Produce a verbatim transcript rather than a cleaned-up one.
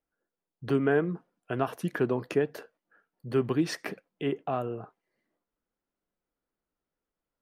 De même, un article d'enquête de Brisc et al.